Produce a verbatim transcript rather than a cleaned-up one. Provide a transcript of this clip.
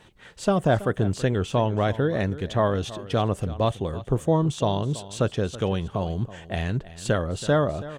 South African singer-songwriter and guitarist Jonathan Butler performs songs such as Going Home and Sarah Sarah